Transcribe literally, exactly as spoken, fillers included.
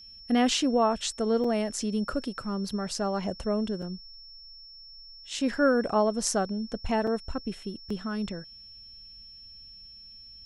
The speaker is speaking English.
and as she watched the little ants eating cookie crumbs Marcella had thrown to them, she heard all of a sudden the patter of puppy feet behind her.